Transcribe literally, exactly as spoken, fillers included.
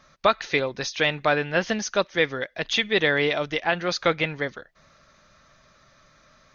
Buckfield is drained by the Nezinscot River, a tributary of the Androscoggin River.